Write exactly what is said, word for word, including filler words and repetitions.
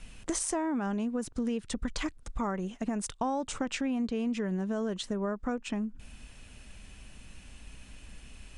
This ceremony was believed to protect the party against all treachery and danger in the village they were approaching.